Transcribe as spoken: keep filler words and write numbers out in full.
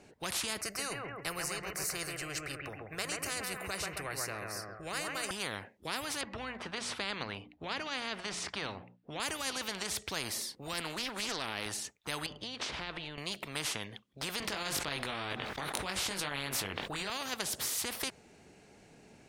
what she had to do, and was able to save the Jewish people. Many times we question to ourselves, why am I here? Why was I born into this family? Why do I have this skill? Why do I live in this place? When we realize that we each have a unique mission given to us by God, our questions are answered. We all have a specific